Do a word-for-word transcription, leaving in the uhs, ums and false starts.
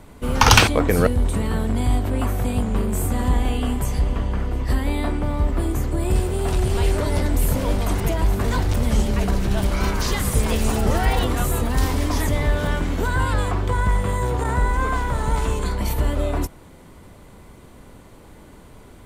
Fucking right.